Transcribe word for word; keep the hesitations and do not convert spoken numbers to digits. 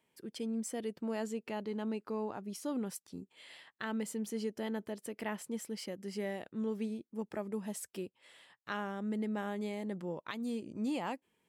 s učením se rytmu jazyka, dynamikou a výslovností. A myslím si, že to je na Terce krásně slyšet, že mluví opravdu hezky a minimálně nebo ani nijak